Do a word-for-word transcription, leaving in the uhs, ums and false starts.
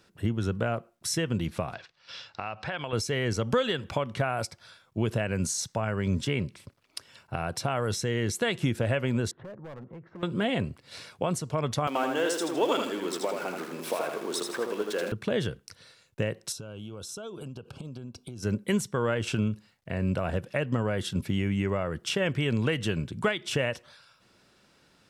He was about seventy-five. Uh, Pamela says, a brilliant podcast with an inspiring gent. Uh, Tara says, thank you for having this chat. What an excellent man. Once upon a time, I nursed a woman who was one hundred and five. It was a privilege and a pleasure. That uh, you are so independent is an inspiration, and I have admiration for you. You are a champion legend. Great chat.